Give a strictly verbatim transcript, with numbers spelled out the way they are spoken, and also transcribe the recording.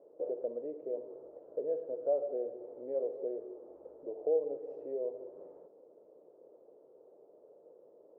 В этом лике, конечно, каждый в меру своих духовных сил